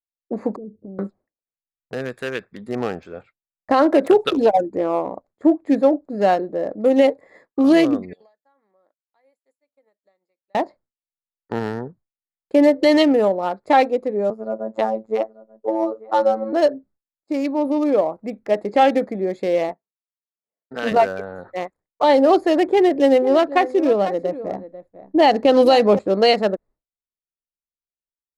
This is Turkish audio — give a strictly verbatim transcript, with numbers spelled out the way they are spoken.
Ufuk Özkan. Evet, evet, bildiğim oyuncular. Kanka çok Hatta güzeldi ya. Çok gü çok güzeldi. Böyle uzaya Allah Allah. gidiyorlar, tamam mı? ISS'e kenetlenecekler. Hı hı. Kenetlenemiyorlar. Çay getiriyor o sırada çaycı. O adamın da şeyi bozuluyor, dikkati. Çay dökülüyor şeye uzay Hayda. gemisine. Aynen o sırada kenetlenemiyorlar, kaçırıyorlar hedefi. Derken uzay boşluğunda yaşadık.